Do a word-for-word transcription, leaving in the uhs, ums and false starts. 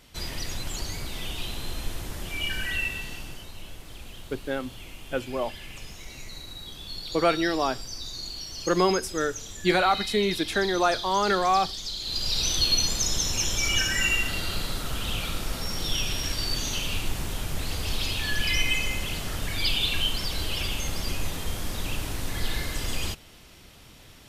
with them as well. What about in your life? What are moments where you've had opportunities to turn your light on or off?